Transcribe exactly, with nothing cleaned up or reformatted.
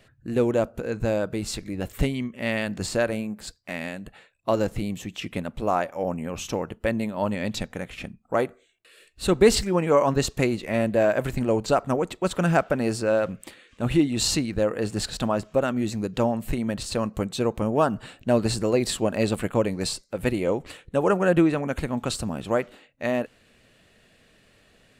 load up the basically the theme and the settings and other themes which you can apply on your store depending on your internet connection, right? So basically when you are on this page and uh, everything loads up, now what, what's going to happen is, um, now here you see there is this customized button. I'm using the Dawn theme eighty-seven point zero point one. Now this is the latest one as of recording this uh, video. Now what I'm going to do is I'm going to click on customize, right? And